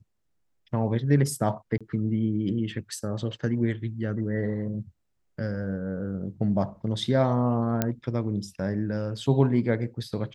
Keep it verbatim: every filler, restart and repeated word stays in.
diciamo, per delle tappe, quindi c'è questa sorta di guerriglia dove eh, combattono sia il protagonista e il suo collega che è questo